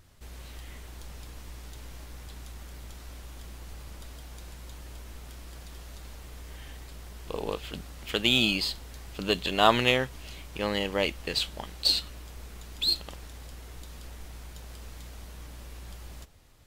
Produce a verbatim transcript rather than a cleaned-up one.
But what for, for these, for the denominator, you only write this once. So